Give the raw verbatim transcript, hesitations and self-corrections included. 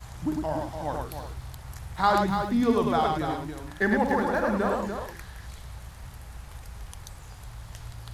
with our hearts. How you feel about him. And more importantly, let him know.